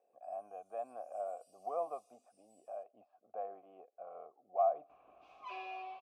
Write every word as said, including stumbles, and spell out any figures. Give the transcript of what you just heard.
And uh, then uh, the world of B two B uh, is very uh, wide.